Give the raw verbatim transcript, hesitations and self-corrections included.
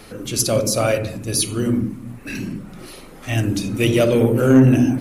just outside this room. And the yellow urn